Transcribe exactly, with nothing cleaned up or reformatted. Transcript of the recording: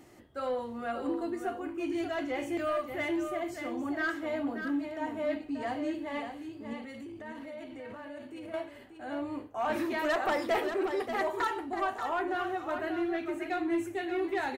तो उनको भी सपोर्ट कीजिएगा। जैसे जो फ्रेंड्स है, शोमोना है, मधुमिता है, पियाली है, निवेदिता है, देवारती है, और क्या पलटन बहुत बहुत और नाम है, पता नहीं मैं किसी का मिस कर रही हूँ क्या।